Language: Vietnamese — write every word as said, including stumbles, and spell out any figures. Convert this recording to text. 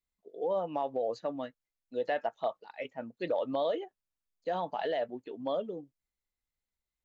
của Marvel, xong rồi người ta tập hợp lại thành một cái đội mới á, chứ không phải là vũ trụ mới luôn.